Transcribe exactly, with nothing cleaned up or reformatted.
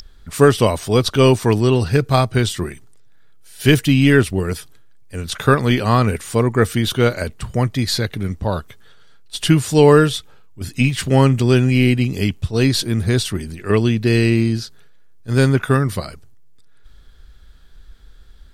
First off, let's go for a little hip-hop history. fifty years worth, and it's currently on at Fotografiska at twenty-second and Park. It's two floors, with each one delineating a place in history, the early days, and then the current vibe.